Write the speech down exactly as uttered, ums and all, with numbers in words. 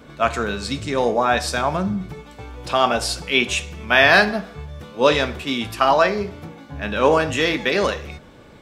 Doctor Ezekiel Y. Salmon, Thomas H. Mann, William P. Tolley, and Owen J. Bailey.